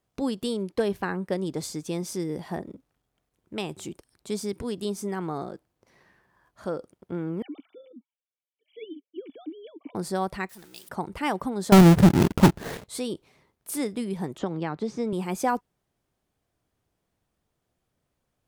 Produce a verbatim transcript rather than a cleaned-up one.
不一定对方跟你的时间是很 match 的，就是不一定是那么和嗯，有时候他可能没空，他有空的时候你可能没空，所以自律很重要，就是你还是要